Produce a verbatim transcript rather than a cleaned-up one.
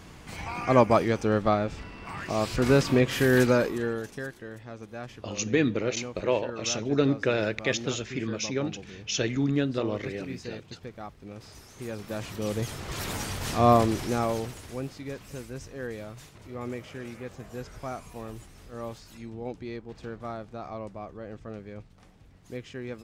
Autobot, you have to revive. Uh, for this, make sure that your character has a dash ability. Els membres, però, asseguren que aquestes afirmacions s'allunyen de la realitat. Just pick Optimus. He has a dash ability. Um, now, once you get to this area, you want to make sure you get to this platform, or else you won't be able to revive that Autobot right in front of you. Make sure you have